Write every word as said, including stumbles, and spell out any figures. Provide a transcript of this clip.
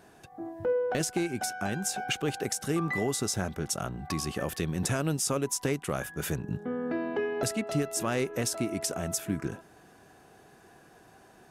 S G X eins spricht extrem große Samples an, die sich auf dem internen Solid-State-Drive befinden. Es gibt hier zwei S G X eins Flügel.